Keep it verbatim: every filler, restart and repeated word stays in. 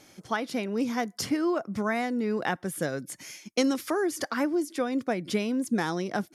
Supply Chain, we had two brand new episodes. In the first, I was joined by James Malley of